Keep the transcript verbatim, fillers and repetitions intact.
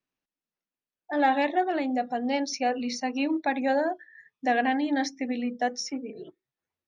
A la Guerra de la Independència li seguí un període de gran inestabilitat civil.